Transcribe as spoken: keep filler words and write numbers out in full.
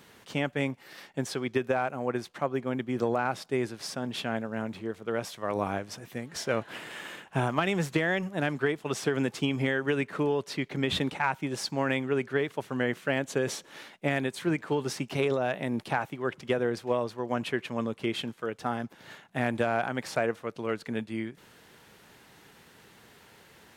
camping. And so we did that on what is probably going to be the last days of sunshine around here for the rest of our lives, I think. So uh, my name is Darren, and I'm grateful to serve in the team here. Really cool to commission Kathy this morning. Really grateful for Mary Frances. And it's really cool to see Kayla and Kathy work together as well, as we're one church in one location for a time. And uh, I'm excited for what the Lord's going to do.